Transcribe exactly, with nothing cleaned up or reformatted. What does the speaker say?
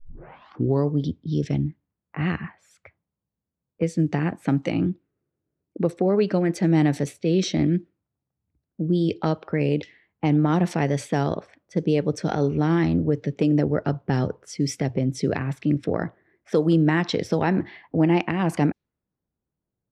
before we even ask. Isn't that something? Before we go into manifestation, we upgrade and modify the self to be able to align with the thing that we're about to step into asking for. So we match it. So I'm when I ask, I'm